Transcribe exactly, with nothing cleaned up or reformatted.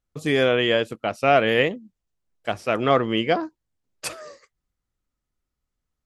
consideraría eso cazar, ¿eh? ¿Cazar una hormiga?